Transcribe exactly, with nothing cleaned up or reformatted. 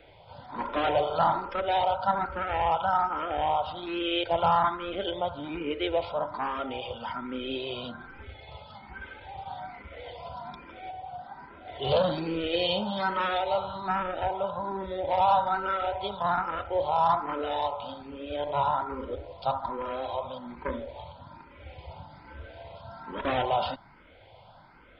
قال الله تبارك وتعالى في كلامه المجيد وفرقانه الحميد لن ينال الله لحومها ولا دماؤها ولكن يناله التقوى منكم.